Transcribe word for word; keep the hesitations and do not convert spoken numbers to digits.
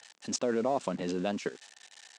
and started off on his adventure.